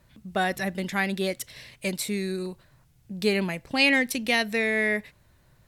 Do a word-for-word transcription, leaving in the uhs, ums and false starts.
But I've been trying to get into getting my planner together.